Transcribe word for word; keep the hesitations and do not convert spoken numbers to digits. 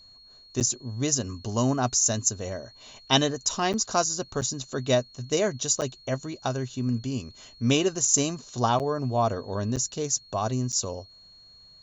this risen, blown-up sense of air, and it at times causes a person to forget that they are just like every other human being, made of the same flour and water, or in this case, body and soul.